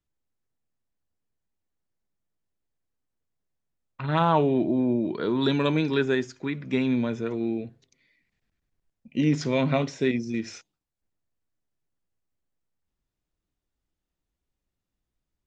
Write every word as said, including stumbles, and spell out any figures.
Ah, o, o, eu lembro o nome em inglês, é Squid Game, mas é o. Isso, Van Round seis isso.